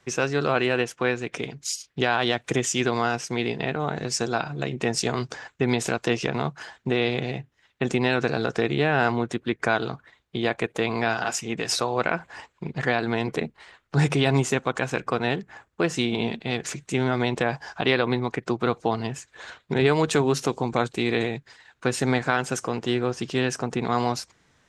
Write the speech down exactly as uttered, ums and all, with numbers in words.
Quizás yo lo haría después de que ya haya crecido más mi dinero. Esa es la, la intención de mi estrategia, ¿no? De el dinero de la lotería a multiplicarlo. Y ya que tenga así de sobra, realmente, pues que ya ni sepa qué hacer con él, pues sí, efectivamente ha- haría lo mismo que tú propones. Me dio mucho gusto compartir, eh, pues semejanzas contigo. Si quieres, continuamos